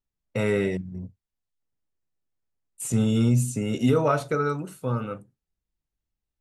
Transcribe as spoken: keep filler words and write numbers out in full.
É, sim, sim. E eu acho que ela é lufana.